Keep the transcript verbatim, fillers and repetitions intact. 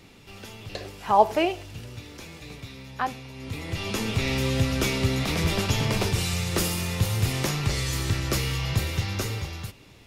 healthy, and